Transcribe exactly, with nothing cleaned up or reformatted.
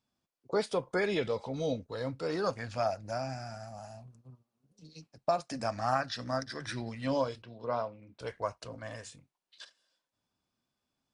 Questo periodo comunque è un periodo che va da, parte da maggio, maggio-giugno e dura un tre quattro mesi.